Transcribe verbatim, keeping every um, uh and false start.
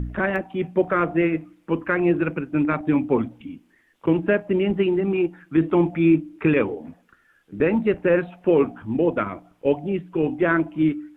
kajaki, pokazy, spotkanie z reprezentacją Polski. Koncerty między innymi wystąpi Kleo. Będzie też folk, moda, ognisko, wianki,